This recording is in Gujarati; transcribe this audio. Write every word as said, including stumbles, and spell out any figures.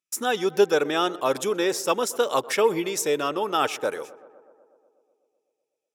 ના યુદ્ધ દરમિયાન અર્જુને સમસ્ત અક્ષૌહિણી સેનાનો નાશ કર્યો.